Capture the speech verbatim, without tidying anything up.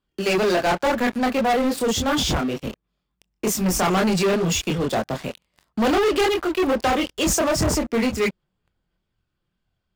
Level लगातार घटना के बारे में सोचना शामिल है। इसमें सामान्य जीवन मुश्किल हो जाता है। मनोवैज्ञानिकों के मुताबिक इस समस्या से पीड़ित व्यक्ति